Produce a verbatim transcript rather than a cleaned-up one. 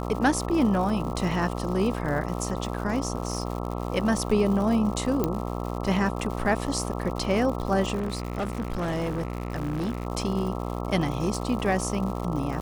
It must be annoying to have to leave her at such a crisis. It must be annoying, too, to have to preface the curtailed pleasures of the play with a meat tea and a hasty dressing in the